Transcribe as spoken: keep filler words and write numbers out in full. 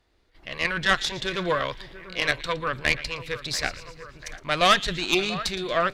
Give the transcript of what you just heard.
An Introduction to the World in October of nineteen fifty-seven. My launch of the eighty-two Art